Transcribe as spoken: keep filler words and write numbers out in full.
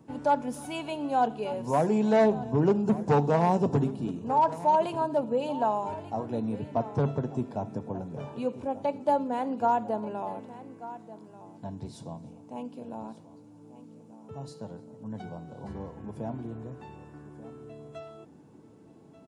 without receiving your gifts. வழியில விழுந்து போகாதபடிக்கு not falling on the way, Lord. அவர்களை நீர் பத்திரப்படுத்தி காத்துக்கொள்ளுங்க. You protect them and guard them, Lord. நன்றி சுவாமி. Thank you, Lord. பாஸ்டர் முன்னாடி வாங்க. உங்க உங்க ஃபேமிலி எங்க?